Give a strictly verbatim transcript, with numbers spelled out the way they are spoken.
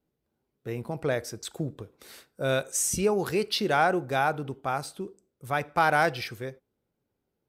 Bem complexa, desculpa. Uh, se eu retirar o gado do pasto, vai parar de chover?